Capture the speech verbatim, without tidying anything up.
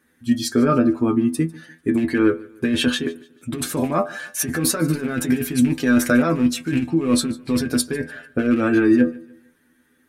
du discover, de la découvrabilité, et donc euh, d'aller chercher d'autres formats. C'est comme ça que vous avez intégré Facebook et Instagram, un petit peu du coup dans, ce, dans cet aspect, euh, bah, j'allais dire,